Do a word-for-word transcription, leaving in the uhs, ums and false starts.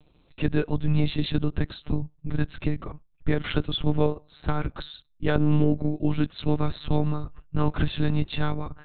Kiedy odniesie się do tekstu greckiego, pierwsze to słowo sarx, Jan mógł użyć słowa soma na określenie ciała,